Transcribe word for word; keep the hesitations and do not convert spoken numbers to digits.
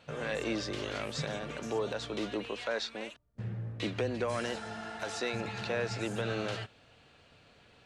Easy, you know what I'm saying? The boy, that's what he do professionally. He been doing it. I think Cassidy been in the